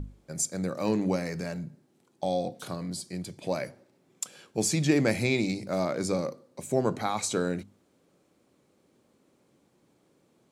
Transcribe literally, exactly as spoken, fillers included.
and their own way then all comes into play. Well, C J Mahaney uh, is a, a former pastor, and